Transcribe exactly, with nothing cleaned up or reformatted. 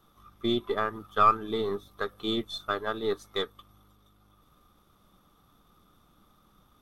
Pete and John Lynch, the kids, finally escaped.